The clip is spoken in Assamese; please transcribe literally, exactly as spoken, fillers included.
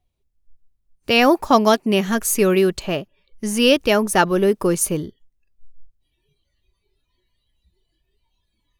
তেওঁ খঙত নেহাক চিঞৰি উঠে, যিয়ে তেওঁক যাবলৈ কৈছিল।